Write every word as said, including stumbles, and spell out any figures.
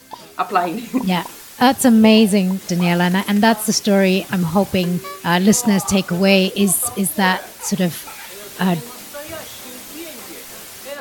applying. Yeah. That's amazing, Daniela, and, and that's the story I'm hoping uh, listeners take away is is that sort of uh,